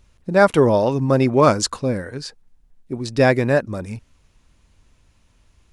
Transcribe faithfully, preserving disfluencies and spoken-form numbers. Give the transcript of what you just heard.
And after all, the money was Claire's. It was Dagonet money.